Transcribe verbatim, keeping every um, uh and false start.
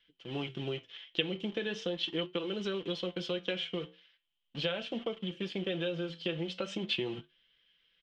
Muito, muito. Que é muito interessante. Eu, pelo menos, eu, eu sou uma pessoa que acho, já acho um pouco difícil entender às vezes o que a gente está sentindo.